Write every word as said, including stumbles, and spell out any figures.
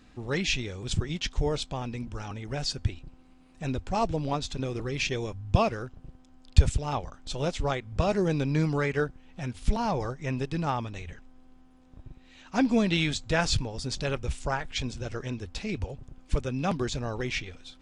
ratios for each corresponding brownie recipe. And the problem wants to know the ratio of butter to flour. So let's write butter in the numerator and flour in the denominator. I'm going to use decimals instead of the fractions that are in the table for the numbers in our ratios.